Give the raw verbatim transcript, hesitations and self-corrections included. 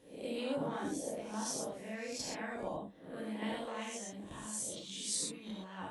The new ones, they must look very terrible. When they met Eliza in the passage, she screamed aloud.